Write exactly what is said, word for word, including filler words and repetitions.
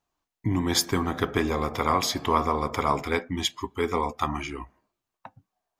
Només té una capella lateral situada al lateral dret més proper de l'altar major.